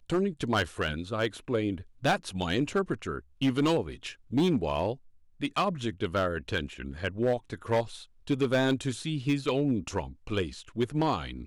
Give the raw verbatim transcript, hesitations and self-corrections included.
Turning to my friends, I explained, "That's my interpreter, Ivanovich." Meanwhile, the object of our attention had walked across to the van to see his own trunk placed with mine.